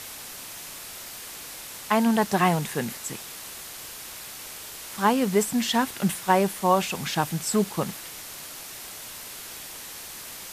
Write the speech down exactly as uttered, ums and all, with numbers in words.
hundertdreiundfünfzig. Freie Wissenschaft und freie Forschung schaffen Zukunft.